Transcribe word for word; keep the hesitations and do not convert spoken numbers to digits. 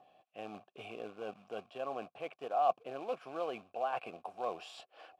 and he, the, the gentleman picked it up, and it looked really black and gross.